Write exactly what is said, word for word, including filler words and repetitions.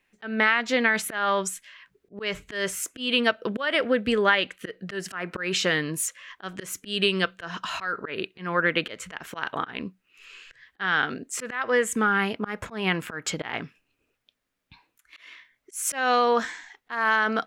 imagine ourselves with the speeding up, what it would be like, th- those vibrations of the speeding up the heart rate in order to get to that flat line. Um, so that was my, my plan for today. So um,